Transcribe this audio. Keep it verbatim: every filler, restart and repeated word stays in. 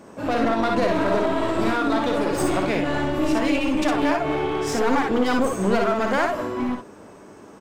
Bulan Ramadan pada laki first. Okey. Saya ingin ucapkan selamat menyambut bulan Ramadan.